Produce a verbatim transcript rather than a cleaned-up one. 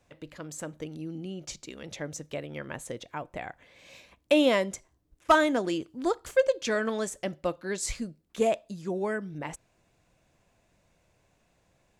It becomes something you need to do in terms of getting your message out there. And finally, look for the journalists and bookers who get your message.